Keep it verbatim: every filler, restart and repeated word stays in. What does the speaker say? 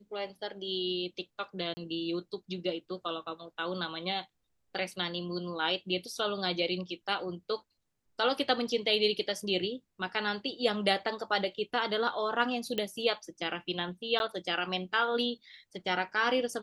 influencer di TikTok dan di YouTube juga itu, kalau kamu tahu namanya Tresnani Moonlight. Dia tuh selalu ngajarin kita untuk kalau kita mencintai diri kita sendiri, maka nanti yang datang kepada kita adalah orang yang sudah siap secara finansial, secara mentali, secara karir,